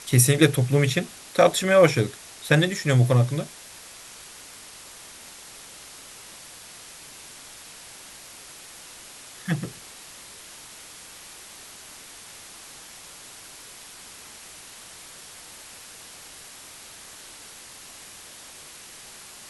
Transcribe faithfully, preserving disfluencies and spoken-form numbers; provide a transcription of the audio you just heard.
kesinlikle toplum için tartışmaya başladık. Sen ne düşünüyorsun bu konu hakkında?